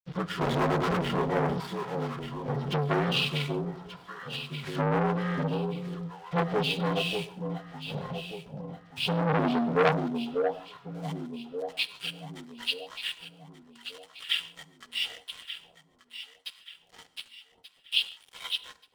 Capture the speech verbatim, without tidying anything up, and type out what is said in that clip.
which was an example of debased humility, helplessness, someone who is lost.